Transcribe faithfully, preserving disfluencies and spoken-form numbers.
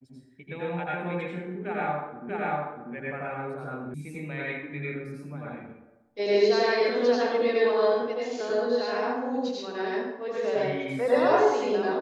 Então, atualmente é cultural, cultural, preparar os alunos do ensino médio e primeiro do ensino médio. Ele já entra já no primeiro ano pensando já no último, né? Pois é. Melhor assim, não?